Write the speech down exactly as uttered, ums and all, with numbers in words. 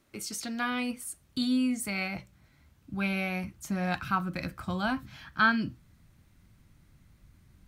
it's just a nice, easy way to have a bit of colour. And